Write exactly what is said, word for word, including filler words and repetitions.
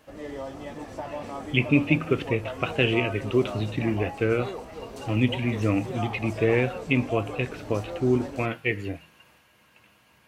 Les configs peuvent être partagés avec d'autres utilisateurs en utilisant l'utilitaire import export tool point exe.